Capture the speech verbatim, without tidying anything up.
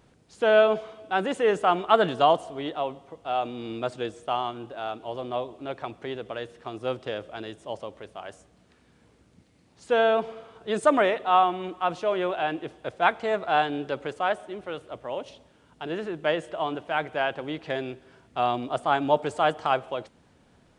So and this is some other results. We our um, method is sound, um, although no, no complete, but it's conservative and it's also precise. So in summary, um, I've shown you an effective and precise inference approach, and this is based on the fact that we can um, assign more precise type for